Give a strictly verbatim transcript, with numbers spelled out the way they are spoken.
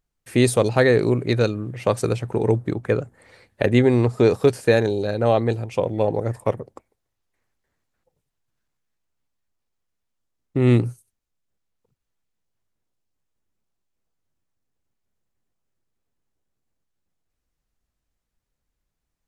فيس ولا حاجة يقول ايه ده الشخص ده شكله أوروبي وكده. يعني دي من خ- خطتي يعني اللي ناوي أعملها إن شاء الله لما أجي أتخرج. امم.